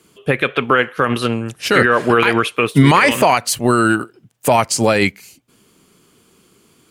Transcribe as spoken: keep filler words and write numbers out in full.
pick up the breadcrumbs and sure. figure out where they I, were supposed to be My going. thoughts were thoughts like